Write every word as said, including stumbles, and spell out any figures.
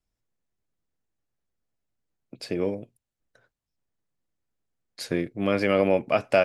Sí, bo- sí, como encima como hasta